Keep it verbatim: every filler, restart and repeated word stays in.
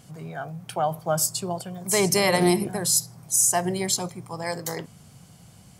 the um, twelve plus two alternates? They did. I mean, I think there's seventy or so people there at the very